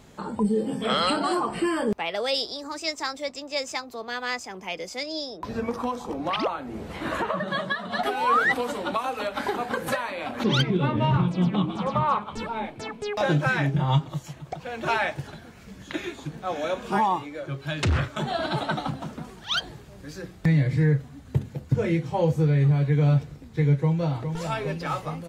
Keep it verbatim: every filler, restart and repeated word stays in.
就是还蛮好看的。百了位映后现场却惊见向佐妈妈上台的身影。你怎么 cos 我妈啊你？看到人 cos 我妈的，她不在啊。妈妈，妈妈，哎，正太啊，正太，那我要拍一个，就拍一个。没事，这也是特意 cos 了一下这个这个装扮啊，插一个假发。